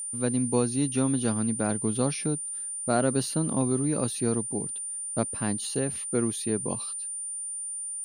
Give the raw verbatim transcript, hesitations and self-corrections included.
اولین بازی جام جهانی برگزار شد و عربستان آبروی آسیا رو برد و پنج صفر به روسیه باخت.